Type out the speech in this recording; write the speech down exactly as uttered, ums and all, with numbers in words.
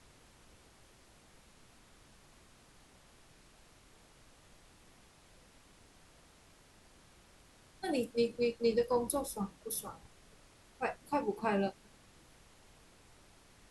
那你你你你的工作爽不爽？快快不快乐？